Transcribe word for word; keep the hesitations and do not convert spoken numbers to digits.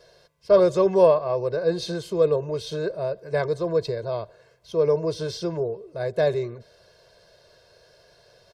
上个周末啊，我的恩师苏文龙牧师，呃，两个周末前哈、啊，苏文龙牧师师母来带领